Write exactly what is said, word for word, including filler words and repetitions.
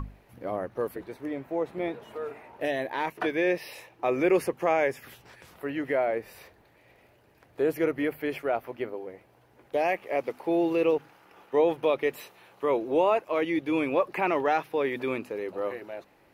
All right, perfect. Just reinforcement. Yes, sir. And after this, a little surprise for you guys. There's gonna be a fish raffle giveaway. Back at the cool little Grove Buckets. Bro, what are you doing? What kind of raffle are you doing today, bro? Okay, man.